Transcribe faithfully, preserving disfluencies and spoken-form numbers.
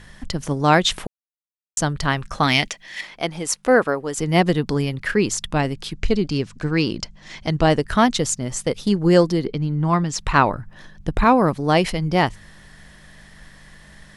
of the large sometime client, and his fervor was inevitably increased by the cupidity of greed and by the consciousness that he wielded an enormous power, the power of life and death.